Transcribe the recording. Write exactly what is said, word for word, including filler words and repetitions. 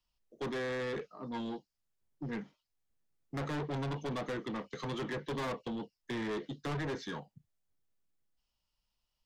ここで、あの、ね、仲、女の子仲良くなって彼女ゲットだと思って行ったわけですよ。